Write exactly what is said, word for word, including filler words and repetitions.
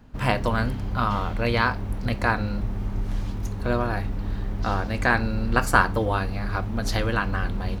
แผลตรงนั้นระยะในการเขาเรียกว่าอะไรในการรักษาตัวอย่างเงี้ยครับมันใช้เวลานานไหม